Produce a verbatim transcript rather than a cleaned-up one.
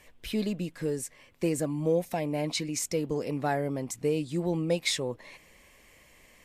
purely because there's a more financially stable environment there. You will make sure